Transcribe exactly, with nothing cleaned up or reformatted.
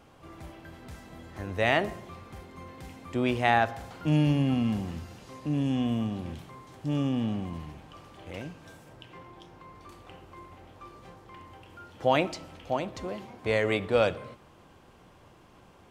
And then, do we have mm, mm, mm? Okay. Point, point to it. Very good.